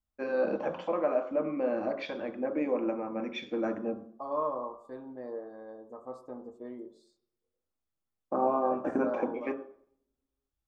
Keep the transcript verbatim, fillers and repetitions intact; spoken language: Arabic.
أه تحب تتفرج على افلام اكشن اجنبي ولا ما مالكش في الاجنبي؟ اه فيلم ذا فاست اند فيريوس ثلاث اه انت كده اجزاء بتحب فيلم. هو.